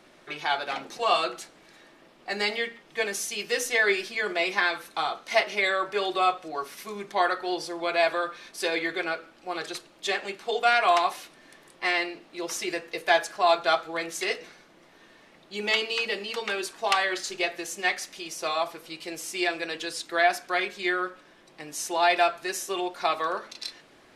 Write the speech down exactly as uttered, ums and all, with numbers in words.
We have it unplugged. And then you're going to see this area here may have uh, pet hair buildup or food particles or whatever. So you're going to want to just gently pull that off, and you'll see that if that's clogged up, rinse it. You may need a needle nose pliers to get this next piece off. If you can see, I'm going to just grasp right here and slide up this little cover.